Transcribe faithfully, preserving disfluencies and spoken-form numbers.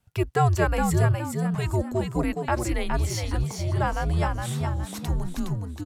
Getdaun जानायजों फैगौ कम्परेट आरजिनायनि सिजनखौ लानानै आं सुथु मोनदों।